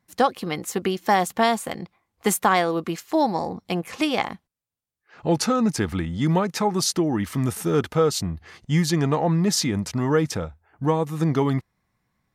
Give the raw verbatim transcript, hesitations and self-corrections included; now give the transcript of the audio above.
documents would be first person. The style would be formal and clear. Alternatively, you might tell the story from the third person using an omniscient narrator rather than going